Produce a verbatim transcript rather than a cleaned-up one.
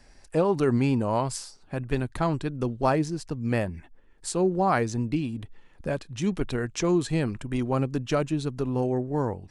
Elder Minos had been accounted the wisest of men, so wise indeed that Jupiter chose him to be one of the judges of the lower world.